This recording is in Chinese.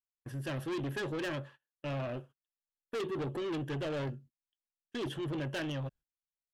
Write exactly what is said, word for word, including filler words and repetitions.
是这样，所以你肺活量呃肺部的功能得到了最充分的锻炼。